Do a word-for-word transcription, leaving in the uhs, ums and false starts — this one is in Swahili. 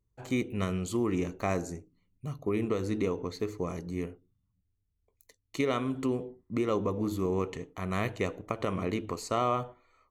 haki na nzuri ya kazi na kulindwa dhidi ya ukosefu wa ajira. Kila mtu bila ubaguzi wowote ana haki ya kupata malipo sawa